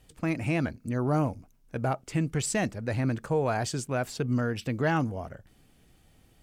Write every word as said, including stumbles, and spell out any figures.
Plant Hammond near Rome. About ten percent of the Hammond coal ash is left submerged in groundwater.